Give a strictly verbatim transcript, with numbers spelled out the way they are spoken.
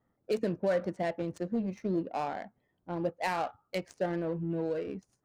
it's important to tap into who you truly are um, without external noise.